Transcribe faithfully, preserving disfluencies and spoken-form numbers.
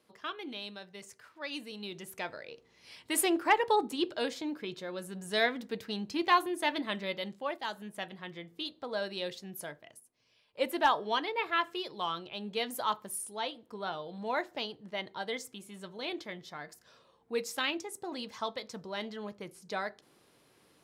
Common name of this crazy new discovery. This incredible deep ocean creature was observed between two thousand seven hundred and four thousand seven hundred feet below the ocean surface. It's about one and a half feet long and gives off a slight glow, more faint than other species of lantern sharks, which scientists believe help it to blend in with its dark